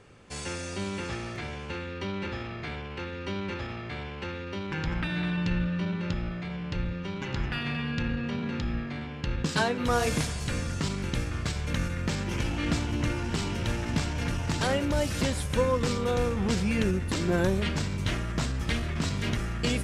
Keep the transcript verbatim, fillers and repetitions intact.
I might, I might just fall in love with you tonight.